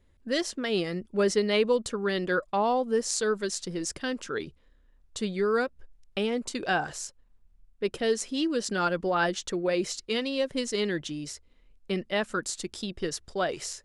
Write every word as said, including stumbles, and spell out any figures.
This man was enabled to render all this service to his country, to Europe, and to us, because he was not obliged to waste any of his energies in efforts to keep his place.